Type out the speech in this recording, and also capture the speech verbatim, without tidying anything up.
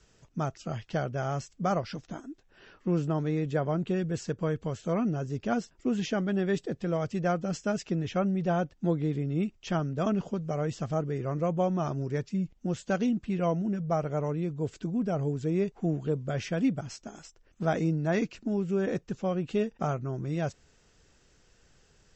مطرح کرده است برآشفتند. روزنامه جوان که به سپاه پاسداران نزدیک است روز شنبه نوشت اطلاعاتی در دست است که نشان می‌دهد موگرینی چمدان خود برای سفر به ایران را با مأموریتی مستقیم پیرامون برقراری گفتگو در حوزه حقوق بشری بسته است و این نه یک موضوع اتفاقی که برنامه‌ای است.